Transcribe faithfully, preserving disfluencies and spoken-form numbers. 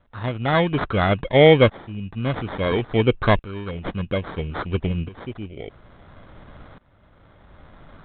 I have now described all that seemed necessary for the proper arrangement of things within the city wall.